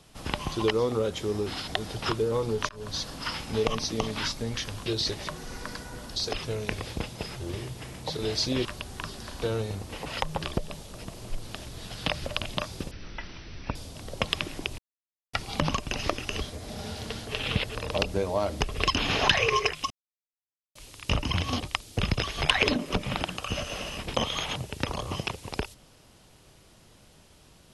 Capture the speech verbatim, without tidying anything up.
to their own ritual, to their own rituals. And they don't see any distinction. They're sect- sectarian. Mm-hmm. So they see it sectarian. How'd they learn?